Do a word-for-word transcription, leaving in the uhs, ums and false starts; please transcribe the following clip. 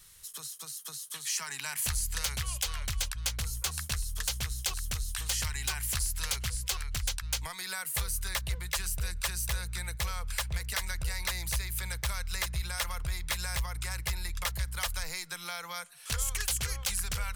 Fıs fıs fıs fıs şariler fıstık. Fıs fıs fıs fıs fıs fıs fıs fıs şariler fıstık. Mamiler fıstık gibi cıstık cıstık in the club. Mekanda gangleyim safe in the cut. Lady'ler var baby'ler var gerginlik bak etrafta hater'lar var. Sküt sküt gizli perde